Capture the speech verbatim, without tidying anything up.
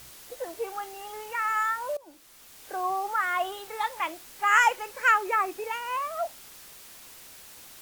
คิดถึงพิมพ์วันนี้หรือยังรู้ไหมเรื่องนั้นกลายเป็นข่าวใหญ่ไปแล้ว